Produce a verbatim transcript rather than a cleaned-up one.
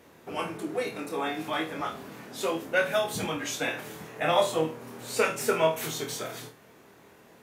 I want him to wait until I invite him out. So that helps him understand, and also sets him up for success.